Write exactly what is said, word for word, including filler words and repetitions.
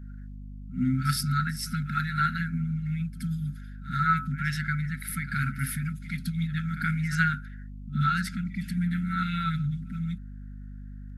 Não gosto nada de estampar nem nada muito. Ah, comprei essa camisa que foi cara. Eu prefiro que tu me dê uma camisa básica do que tu me dê uma roupa muito